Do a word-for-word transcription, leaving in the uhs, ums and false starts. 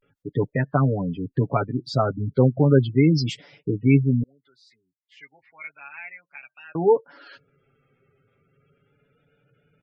O teu pé está onde? O teu quadril, sabe? Então, quando às vezes eu vejo muito assim, chegou fora da área, o cara parou,